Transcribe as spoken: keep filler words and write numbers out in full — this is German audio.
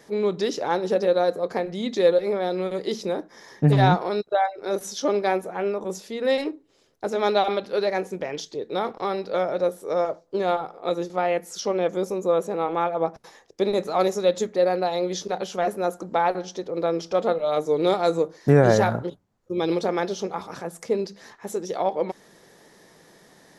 nur dich an. Ich hatte ja da jetzt auch keinen D J oder irgendwer, nur ich, ne? Ja, Mhm. und dann ist schon ein ganz anderes Feeling, als wenn man da mit der ganzen Band steht, ne? Und äh, das, äh, ja, also ich war jetzt schon nervös und so, ist ja normal, aber ich bin jetzt auch nicht so der Typ, der dann da irgendwie schna- schweißnass gebadet steht und dann stottert oder so, ne? Also Ja, ich habe ja. mich, meine Mutter meinte schon, ach, ach, als Kind hast du dich auch immer